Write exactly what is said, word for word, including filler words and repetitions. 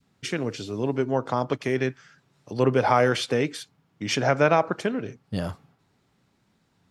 which is a little bit more complicated, a little bit higher stakes, you should have that opportunity. Yeah.